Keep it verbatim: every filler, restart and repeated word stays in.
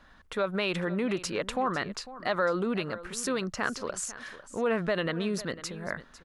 To have made her nudity a torment, ever eluding and pursuing Tantalus, would have been an amusement to her,